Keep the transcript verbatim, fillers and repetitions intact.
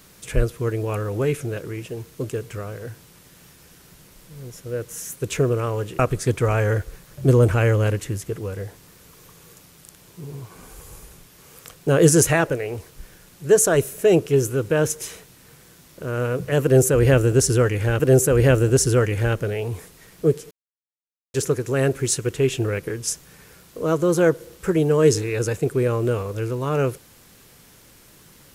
transporting water away from that region will get drier. And so that's the terminology. Tropics get drier, middle and higher latitudes get wetter. Now, is this happening? This, I think, is the best uh, evidence that we have that this is already happening. Evidence that we have that this is already happening. We just look at land precipitation records. Well, those are pretty noisy, as I think we all know. There's a lot of